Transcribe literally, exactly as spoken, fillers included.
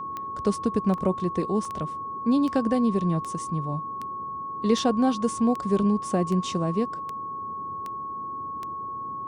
Кто ступит на проклятый остров, ни никогда не вернется с него. Лишь однажды смог вернуться один человек,